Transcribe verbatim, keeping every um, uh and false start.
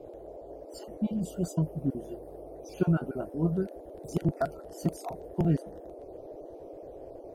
sept mille soixante-douze chemin de la Baude, zéro quatre, sept cents Oraison.